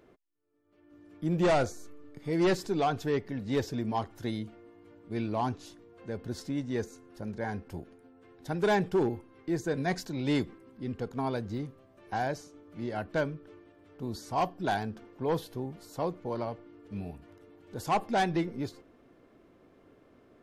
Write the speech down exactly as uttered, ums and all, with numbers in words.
India's heaviest launch vehicle G S L V Mark three will launch the prestigious Chandrayaan two. Chandrayaan two is the next leap in technology as we attempt to soft land close to South Pole of Moon. The soft landing is